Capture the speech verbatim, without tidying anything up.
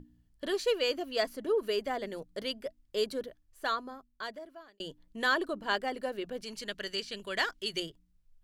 ఋషి వేదవ్యాసుడు వేదాలను రిగ్, యజుర్, సామ, అథర్వ అనే నాలుగు భాగాలుగా విభజించిన ప్రదేశం కూడా ఇదే.